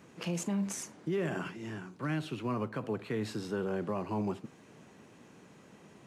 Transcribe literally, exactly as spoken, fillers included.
Case notes? Yeah, yeah. Brant's was one of a couple of cases that I brought home with me.